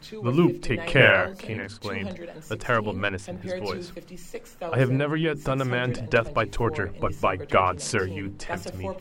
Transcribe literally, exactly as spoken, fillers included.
The loop, take care, Kane exclaimed, a terrible menace in his voice. I have never yet done a man to death by torture, but by God, sir, you tempt me.